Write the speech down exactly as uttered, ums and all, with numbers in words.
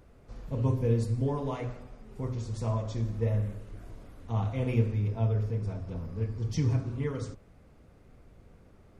a book that is more like Fortress of Solitude than uh, any of the other things I've done. The, the two have the nearest